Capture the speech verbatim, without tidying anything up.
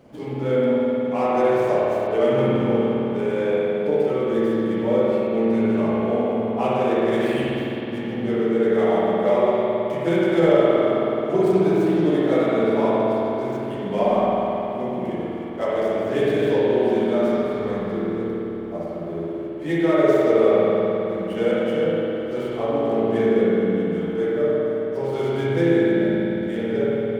Suntem agresați de mai multe ori de tot felul de exprimări, multe jargon, altele greșit din punct de vedere gramatical. Și cred că voi sunteți singurii care, de fapt, puteți schimba lucrurile. Ca peste zece sau douăzeci de ani să se mai întâmple astfel de lucruri. Fiecare să încerce să-și aducă un prieten în bibliotecă sau să-și determine un prieten